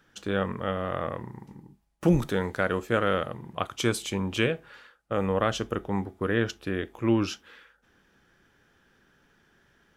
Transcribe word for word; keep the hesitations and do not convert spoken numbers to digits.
puncte în care oferă acces cinci G în orașe precum București, Cluj.